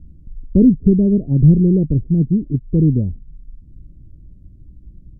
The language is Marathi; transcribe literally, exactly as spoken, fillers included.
परिच्छेदावर आधारलेल्या प्रश्नाची उत्तरे द्या.